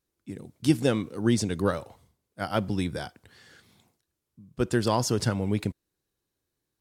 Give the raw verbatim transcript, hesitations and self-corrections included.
you know, give them a reason to grow. I believe that. But there's also a time when we can